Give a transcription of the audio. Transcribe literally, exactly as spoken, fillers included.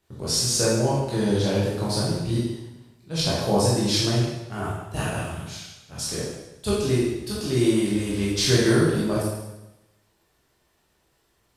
quoi, six sept mois que j'ai arrêté de consommer. Puis là, je t'ai croisé des chemins en tabarnouche. Parce que toutes les, toutes les, les, les triggers, les mots